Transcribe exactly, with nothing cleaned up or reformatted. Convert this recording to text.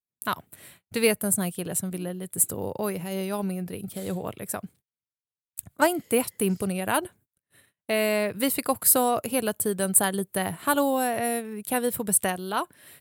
ja, du vet en sån här kille som ville lite stå, oj, här gör jag min drink, hej och hår liksom. Var inte jätteimponerad. Eh, vi fick också hela tiden så här lite, hallå, eh, kan vi få beställa?